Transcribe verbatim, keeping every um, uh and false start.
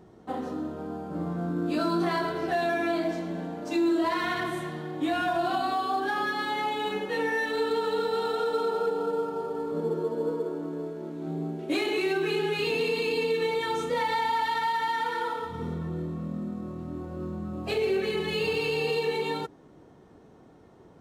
You'll have courage to last your whole life through. If you believe in yourself, if you believe